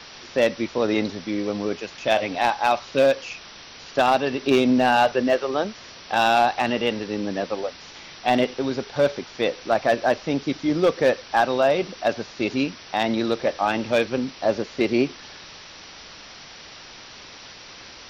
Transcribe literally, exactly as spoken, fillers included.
said before the interview when we were just chatting, our, our search started in uh, the Netherlands uh, and it ended in the Netherlands. And it, it was a perfect fit. Like, I, I think if you look at Adelaide as a city and you look at Eindhoven as a city,